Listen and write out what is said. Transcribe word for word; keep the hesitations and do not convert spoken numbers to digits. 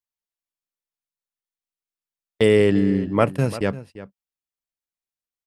El martes hacía